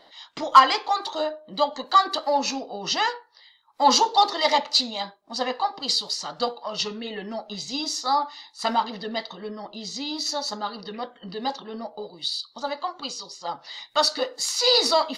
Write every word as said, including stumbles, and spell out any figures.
pour aller contre eux. Donc, quand on joue au jeu, on joue contre les reptiliens. Vous avez compris sur ça. Donc, je mets le nom Isis. Ça m'arrive de mettre le nom Isis. Ça m'arrive de mettre, de mettre le nom Horus. Vous avez compris sur ça. Parce que s'ils ont,